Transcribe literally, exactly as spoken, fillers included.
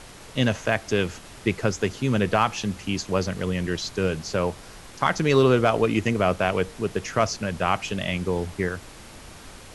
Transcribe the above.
ineffective because the human adoption piece wasn't really understood. So talk to me a little bit about what you think about that with, with the trust and adoption angle here.